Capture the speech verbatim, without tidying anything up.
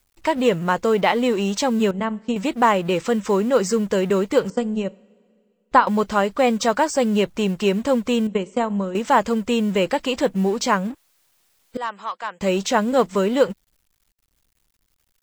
Các điểm mà tôi đã lưu ý trong nhiều năm khi viết bài để phân phối nội dung tới đối tượng doanh nghiệp. Tạo một thói quen cho các doanh nghiệp tìm kiếm thông tin về ét e o mới và thông tin về các kỹ thuật mũ trắng. Làm họ cảm thấy choáng ngợp với lượng